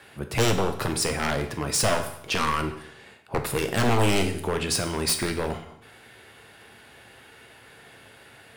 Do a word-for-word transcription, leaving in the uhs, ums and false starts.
a table. Come say hi to myself, John, hopefully Emily, the gorgeous Emily Striegel.